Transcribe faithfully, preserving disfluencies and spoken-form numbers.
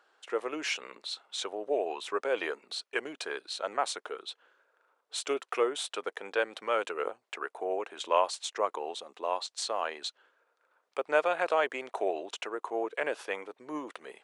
Revolutions, civil wars, rebellions, emeutes, and massacres, stood close to the condemned murderer to record his last struggles and last sighs, but never had I been called to record anything that moved me